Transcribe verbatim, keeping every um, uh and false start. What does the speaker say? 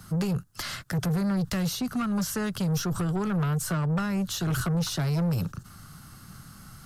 דים. כתבינו איתי שיקמן מוסר כי הם שוחררו למעצר בית של חמישה ימים.